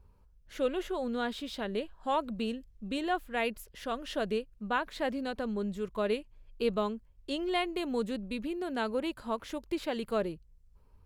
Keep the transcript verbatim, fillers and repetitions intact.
ষোলোশো ঊনআশি সালে হক বিল, বিল অফ রাইটস সংসদে বাক স্বাধীনতা মঞ্জুর করে এবং ইংল্যান্ডে মজুদ বিভিন্ন নাগরিক হক শক্তিশালী করে।